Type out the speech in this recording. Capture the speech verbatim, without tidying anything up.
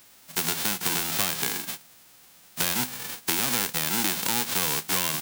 to the central incisors. Then, the other end is also drawn